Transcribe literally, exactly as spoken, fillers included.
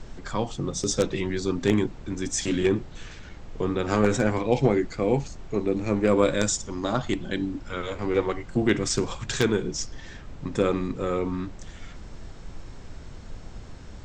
gekauft und das ist halt irgendwie so ein Ding in Sizilien. Und dann haben wir das einfach auch mal gekauft und dann haben wir aber erst im Nachhinein, äh, haben wir dann mal gegoogelt, was da überhaupt drin ist. Und dann ähm,